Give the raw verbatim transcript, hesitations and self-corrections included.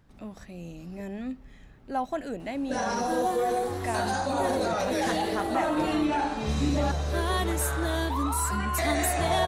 โอเคงั้นเราคนอื่นได้มีการพูดหรือทักแบบนี้